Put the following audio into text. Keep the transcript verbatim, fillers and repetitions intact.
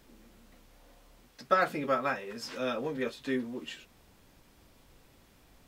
The bad thing about that is uh, I won't be able to do which